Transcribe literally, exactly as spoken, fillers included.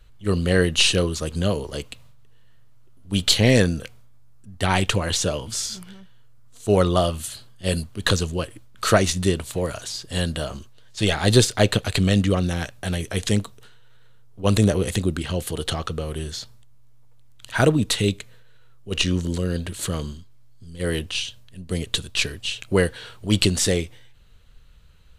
your marriage shows like, no, like we can die to ourselves mm-hmm. for love and because of what Christ did for us. And um, so, yeah, I just, I, I commend you on that. And I, I think one thing that I think would be helpful to talk about is how do we take what you've learned from marriage and bring it to the church, where we can say,